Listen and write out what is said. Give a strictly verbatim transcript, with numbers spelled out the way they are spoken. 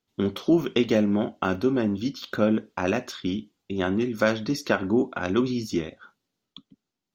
On trouve également un domaine viticole à Latry et un élevage d'escargots à Logisières.